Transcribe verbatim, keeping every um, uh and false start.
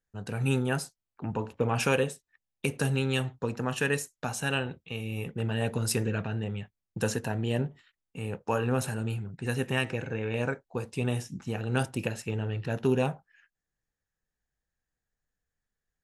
otros niños un poquito mayores. Estos niños un poquito mayores pasaron eh, de manera consciente la pandemia. Entonces también eh, volvemos a lo mismo. Quizás se tenga que rever cuestiones diagnósticas y de nomenclatura.